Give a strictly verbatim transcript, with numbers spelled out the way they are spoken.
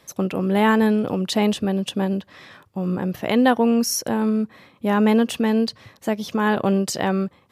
Es ist rund um Lernen, um Change Management, um ähm, Veränderungsmanagement, ähm, ja, Management, sag ich mal. Und ähm,